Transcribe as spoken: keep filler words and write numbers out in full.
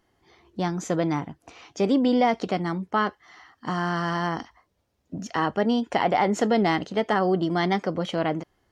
yang sebenar. Jadi bila kita nampak uh, apa ni keadaan sebenar, kita tahu di mana kebocoran